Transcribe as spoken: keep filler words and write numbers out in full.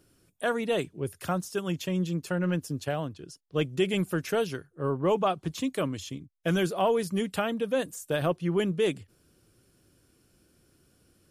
every day with constantly changing tournaments and challenges, like digging for treasure or a robot pachinko machine. And there's always new timed events that help you win big.